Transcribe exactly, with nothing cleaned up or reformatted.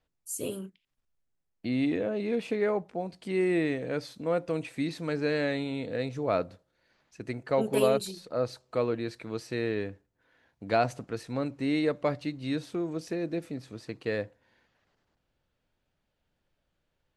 sim. E aí eu cheguei ao ponto que é s- não é tão difícil, mas é, en- é enjoado. Você tem que calcular Entendi. as, as calorias que você gasta para se manter e a partir disso você define se você quer